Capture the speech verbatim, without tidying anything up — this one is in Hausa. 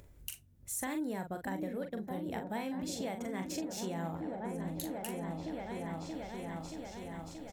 Saniya baƙa da roɗin fari a bayan bishiya tana cin ciyawa.